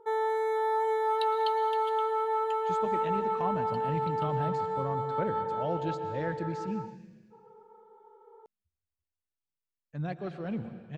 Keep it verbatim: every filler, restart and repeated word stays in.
Just look at any of the comments on anything Tom Hanks has put on Twitter. It's all just there to be seen. And that goes for anyone.